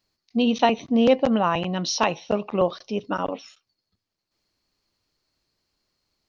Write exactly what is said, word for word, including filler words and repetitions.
Ni ddaeth neb ymlaen am saith o'r gloch dydd Mawrth.